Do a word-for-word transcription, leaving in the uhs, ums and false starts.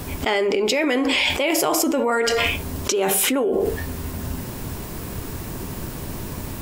And in German, there's also the word der floh.